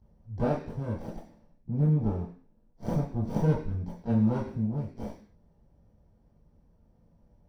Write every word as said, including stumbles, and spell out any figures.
That cast, nimble, supple serpent and lurking wait.